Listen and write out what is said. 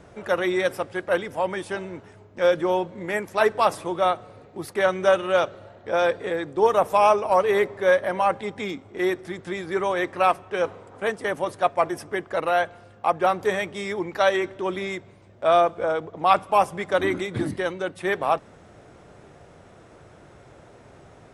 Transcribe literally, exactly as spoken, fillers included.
कर रही है। सबसे पहली फॉर्मेशन जो मेन फ्लाई पास होगा उसके अंदर दो रफाल और एक M R T T A three three zero aircraft French air force का पार्टिसिपेट कर रहा है। आप जानते हैं कि उनका एक टोली मार्च पास भी करेगी जिसके अंदर छह भारत